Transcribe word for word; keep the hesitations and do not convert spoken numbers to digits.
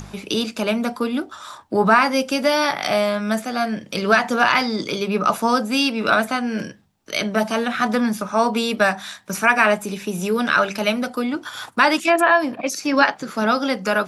في ايه الكلام ده كله. وبعد كده آه، مثلا الوقت بقى اللي بيبقى فاضي بيبقى مثلا بكلم حد من صحابي، ب- بتفرج على تلفزيون او الكلام ده كله. بعد كده بقى مبيبقاش في وقت فراغ للدرجة